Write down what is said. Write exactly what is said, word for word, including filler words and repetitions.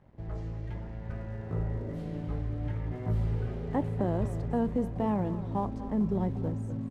At first, Earth is barren, hot, and lifeless.